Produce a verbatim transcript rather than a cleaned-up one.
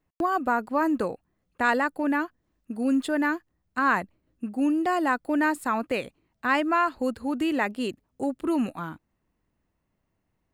ᱱᱚᱣᱟ ᱵᱟᱜᱽᱣᱟᱱ ᱫᱚ ᱛᱟᱞᱟᱠᱳᱱᱟ, ᱜᱩᱧᱡᱚᱱᱟ ᱟᱨ ᱜᱩᱱᱰᱟᱞᱟᱠᱳᱱᱟ ᱥᱟᱣᱛᱮ ᱟᱭᱢᱟ ᱦᱩᱫᱽᱦᱩᱫᱤ ᱞᱟᱹᱜᱤᱫ ᱩᱯᱨᱩᱢᱚᱜᱼᱟ ᱾